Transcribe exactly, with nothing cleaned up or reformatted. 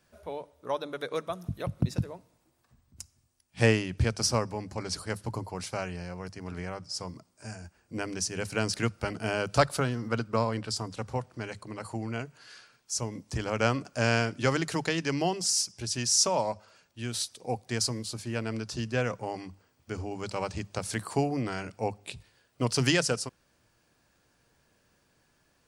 På raden bredvid Urban. Ja, vi sätter igång. Hej, Peter Sörbom, policychef på Concord Sverige. Jag har varit involverad som eh, nämndes i referensgruppen. Eh, tack för en väldigt bra och intressant rapport med rekommendationer som tillhör den. Eh, jag ville kroka i det Måns precis sa, just och det som Sofia nämnde tidigare om behovet av att hitta friktioner och något som vi har sett som